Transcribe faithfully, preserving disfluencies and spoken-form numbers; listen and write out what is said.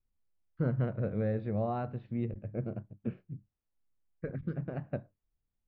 ماشي، ما وقعتش فيها.